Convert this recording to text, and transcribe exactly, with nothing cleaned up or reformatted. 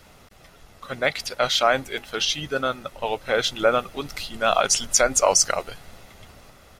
Connect erscheint in verschiedenen europäischen Ländern und China als Lizenzausgabe.